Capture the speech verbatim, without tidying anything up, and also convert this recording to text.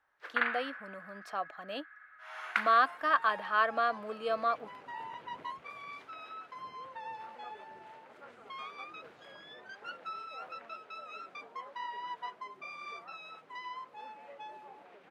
किन्दै हुनुहुन्छ भने मागका आधारमा मूल्यमा उत्